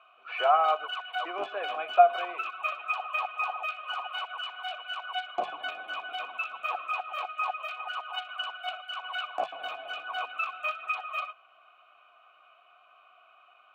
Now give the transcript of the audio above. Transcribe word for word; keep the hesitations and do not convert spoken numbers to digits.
Puxado. E você, como é que tá por aí?